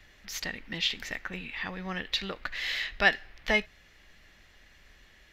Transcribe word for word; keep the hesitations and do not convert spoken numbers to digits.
static mesh exactly how we want it to look, but they